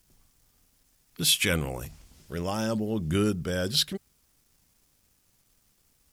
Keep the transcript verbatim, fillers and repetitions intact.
Just generally. Reliable, good, bad. Just